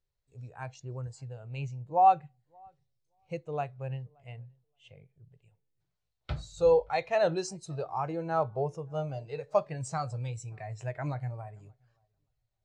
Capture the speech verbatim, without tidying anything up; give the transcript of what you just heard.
if you actually want to see the amazing vlog, hit the like button and share your video. So I kind of listened to the audio now, both of them, and it fucking sounds amazing, guys. Like, I'm not gonna lie to you.